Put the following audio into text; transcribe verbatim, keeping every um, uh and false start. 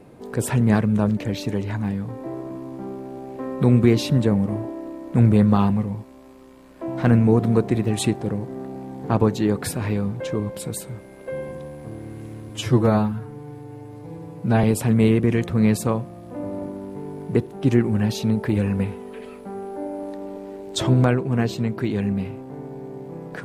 그 삶의 아름다운 결실을 향하여 농부의 심정으로, 농부의 마음으로 하는 모든 것들이 될 수 있도록 아버지 역사하여 주옵소서. 주가 나의 삶의 예배를 통해서 맺기를 원하시는 그 열매, 정말 원하시는 그 열매,